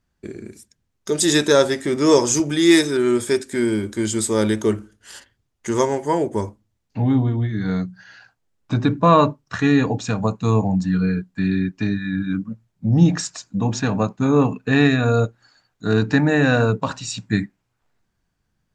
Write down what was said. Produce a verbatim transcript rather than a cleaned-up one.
Euh, Comme si j'étais avec eux dehors. J'oubliais le fait que, que je sois à l'école. Tu vois mon point ou pas? Oui, oui, oui. Euh, t'étais pas très observateur, on dirait. T'es, t'es mixte d'observateur et euh, euh, t'aimais euh, participer.